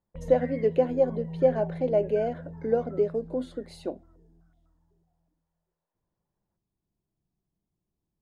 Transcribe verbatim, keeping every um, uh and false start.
Il servit de carrière de pierre après la guerre lors des reconstructions.